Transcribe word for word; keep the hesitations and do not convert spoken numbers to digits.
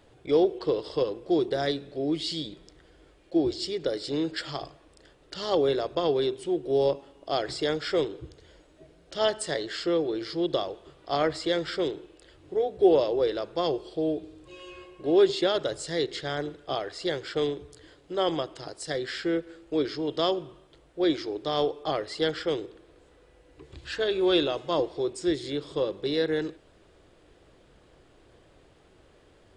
游客和古代古迹古迹的警察，他为了保卫祖国而献身，他才是为主道而献身。如果为了保护国家的财产而献身，那么他才是为主道为主道而献身。谁为了保护自己和别人